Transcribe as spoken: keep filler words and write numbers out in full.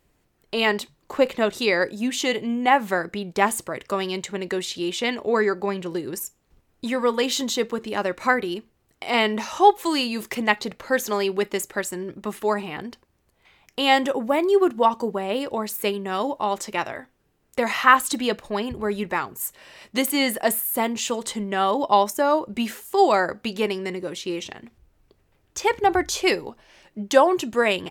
And quick note here, you should never be desperate going into a negotiation or you're going to lose. Your relationship with the other party, and hopefully you've connected personally with this person beforehand, and when you would walk away or say no altogether. There has to be a point where you'd bounce. This is essential to know also before beginning the negotiation. Tip number two, don't bring